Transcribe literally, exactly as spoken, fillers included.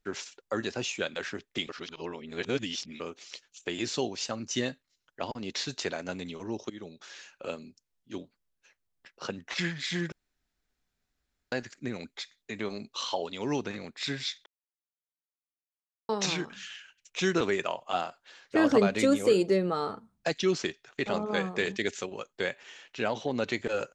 而且它选的是顶是牛肉，一个类型的肥瘦相间，然后你吃起来呢，那牛肉会有一种嗯有很汁汁的那那种那种好牛肉的那种汁汁汁的味道啊，然后它把这个牛 juicy 对吗？哎 ，juicy 非常对对，这个词我对，然后呢，这个